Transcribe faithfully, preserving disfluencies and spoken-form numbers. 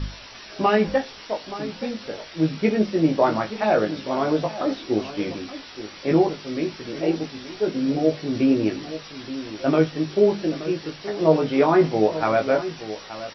My desktop computer was given to me by my parents when I was a high school student in order for me to be able to study more conveniently. The most important piece of technology I bought, however,